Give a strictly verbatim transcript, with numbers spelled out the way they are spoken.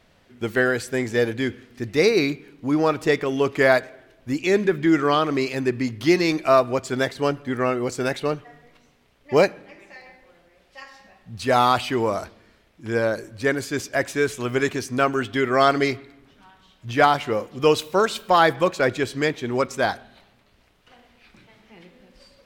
the various things they had to do. Today, we want to take a look at the end of Deuteronomy and the beginning of, what's the next one? Deuteronomy, what's the next one? What? Joshua. The Genesis, Exodus, Leviticus, Numbers, Deuteronomy, Joshua. Those first five books I just mentioned, what's that?